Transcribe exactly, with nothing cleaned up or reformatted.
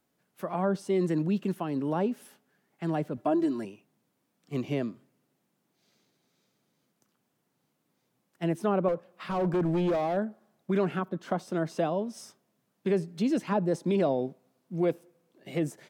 for our sins, and we can find life and life abundantly in him. And it's not about how good we are. We don't have to trust in ourselves, because Jesus had this meal with his,